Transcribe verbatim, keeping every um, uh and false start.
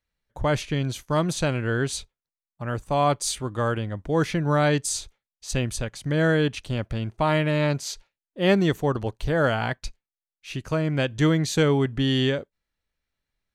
questions from senators on our thoughts regarding abortion rights, same-sex marriage, campaign finance, and the Affordable Care Act. She claimed that doing so would be